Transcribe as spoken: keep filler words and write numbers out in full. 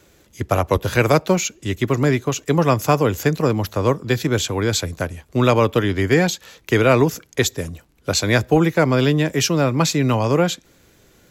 Y para proteger datos y equipos médicos hemos lanzado el Centro Demostrador de Ciberseguridad Sanitaria, un laboratorio de ideas que verá la luz este año. La sanidad pública madrileña es una de las más innovadoras